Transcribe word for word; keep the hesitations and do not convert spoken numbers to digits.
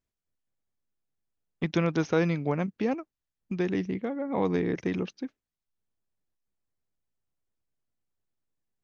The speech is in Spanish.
¿Y tú no te sabes ninguna en piano? ¿De Lady Gaga o de Taylor Swift?